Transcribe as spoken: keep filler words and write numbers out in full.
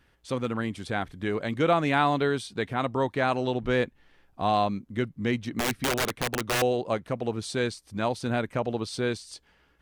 something the Rangers have to do. And good on the Islanders. They kind of broke out a little bit. Um, good. Mayfield had a couple of goal, a couple of assists. Nelson had a couple of assists.